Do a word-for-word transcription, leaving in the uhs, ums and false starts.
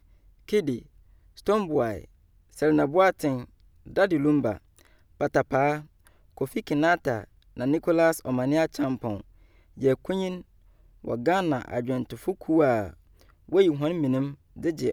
Kidi, Stonebwoy, Selena Boateng, Daddy Lumba, Patapaa, Kofi Kinata na Nicholas Omania Champon ye kunyin wa Ghana adwentofo kuwa a wayi hon minim de